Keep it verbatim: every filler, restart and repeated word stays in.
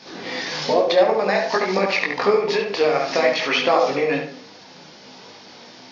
Well, gentlemen, that pretty much concludes it. Uh, thanks for stopping in and